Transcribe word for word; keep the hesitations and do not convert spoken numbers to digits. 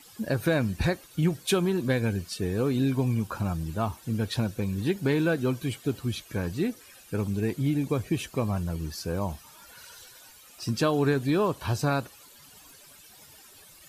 에프엠 백육 점 일 메가헤르츠예요. 천육십일 입니다. 임백천의 백뮤직 매일 낮 열두 시부터 두 시까지 여러분들의 일과 휴식과 만나고 있어요. 진짜 올해도요 다사